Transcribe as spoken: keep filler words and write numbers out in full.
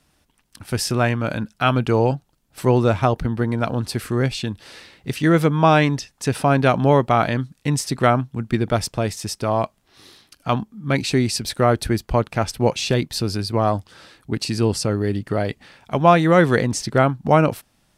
for Selema and Amador for all the help in bringing that one to fruition. If you're of a mind to find out more about him, Instagram would be the best place to start. Um, make sure you subscribe to his podcast, What Shapes Us, as well, which is also really great. And while you're over at Instagram, why not